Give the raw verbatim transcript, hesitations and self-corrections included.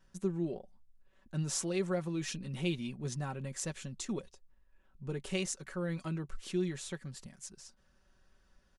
the rule, and the slave revolution in Haiti was not an exception to it, but a case occurring under peculiar circumstances.